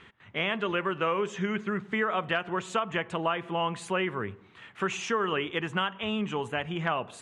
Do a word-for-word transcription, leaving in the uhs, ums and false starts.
and deliver those who through fear of death were subject to lifelong slavery. For surely it is not angels that he helps,